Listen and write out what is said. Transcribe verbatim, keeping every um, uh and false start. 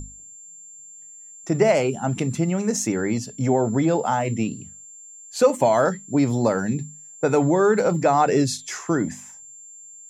Today, I'm continuing the series, Your Real I D. So far, we've learned that the Word of God is truth.